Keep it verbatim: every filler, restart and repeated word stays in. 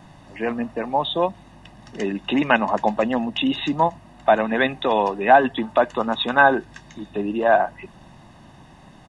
realmente hermoso. El clima nos acompañó muchísimo para un evento de alto impacto nacional y te diría